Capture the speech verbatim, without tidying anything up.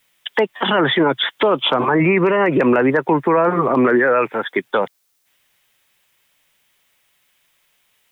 aspectes relacionats tots amb el llibre i amb la vida cultural, amb la vida dels escriptors.